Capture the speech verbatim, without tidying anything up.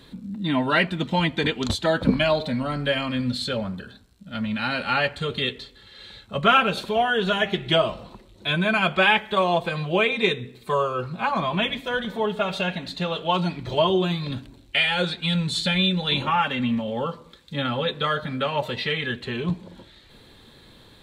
you know, right to the point that it would start to melt and run down in the cylinder. I mean, I, I took it about as far as I could go. And then I backed off and waited for, I don't know, maybe thirty, forty-five seconds till it wasn't glowing as insanely hot anymore. You know, it darkened off a shade or two.